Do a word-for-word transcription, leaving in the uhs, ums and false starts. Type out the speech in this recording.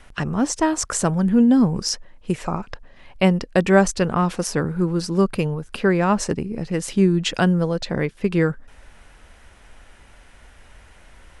I must ask someone who knows, he thought, and addressed an officer who was looking with curiosity at his huge, unmilitary figure.